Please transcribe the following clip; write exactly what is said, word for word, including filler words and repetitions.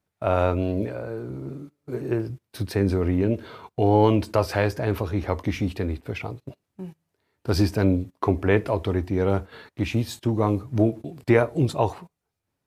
ähm, äh, zu zensurieren. Und das heißt einfach, ich habe Geschichte nicht verstanden. Mhm. Das ist ein komplett autoritärer Geschichtszugang, wo der uns auch